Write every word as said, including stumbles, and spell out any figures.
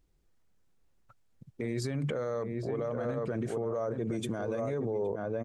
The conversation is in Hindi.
एजेंट बोला मैंने ट्वेंटी फोर आवर के बीच में आ जाएंगे वो।